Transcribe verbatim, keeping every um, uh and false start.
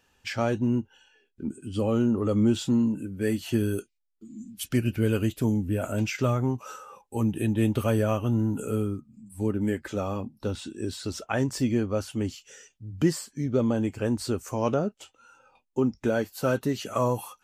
entscheiden sollen oder müssen, welche spirituelle Richtung wir einschlagen. Und in den drei Jahren äh, wurde mir klar, das ist das Einzige, was mich bis über meine Grenze fordert und gleichzeitig auch